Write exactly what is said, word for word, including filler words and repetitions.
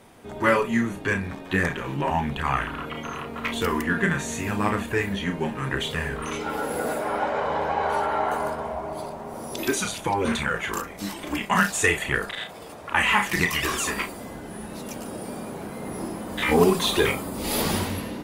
Well, you've been dead a long time, so you're gonna see a lot of things you won't understand. This is Fallen territory. We aren't safe here. I have to get you to the city. Hold still.